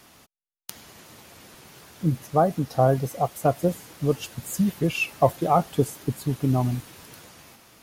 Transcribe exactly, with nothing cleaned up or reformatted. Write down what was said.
Im zweiten Teil des Absatzes wird spezifisch auf die Arktis Bezug genommen.